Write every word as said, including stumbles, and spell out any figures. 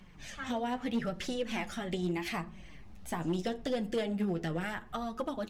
เพราะว่าพอดีว่าพี่แพ้คลอรีนนะคะสามีก็เตือนเตือนอยู่แต่ว่าอ๋อก็บอกว่า